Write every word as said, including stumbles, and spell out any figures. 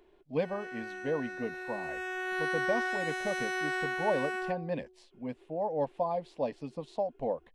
Liver is very good fried, but the best way to cook it is to broil it ten minutes with four or five slices of salt pork.